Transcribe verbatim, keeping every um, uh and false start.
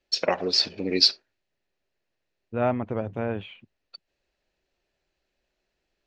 صراحة لسه في باريس. لا ما تابعتهاش.